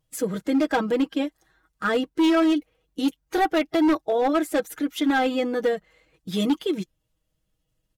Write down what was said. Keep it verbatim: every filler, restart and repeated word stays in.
സുഹൃത്തിന്റെ കമ്പനിക്ക് I P ഒയിൽ ഇത്ര പെട്ടെന്ന് ഓവർ സബ്സ്ക്രിപ്ഷൻ ആയി എന്നത് എനിക്ക്